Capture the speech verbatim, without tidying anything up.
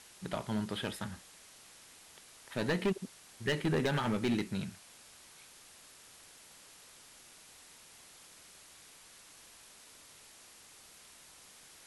بتاع تمنتاشر سنة. فده كده ده كده جمع ما بين الاتنين.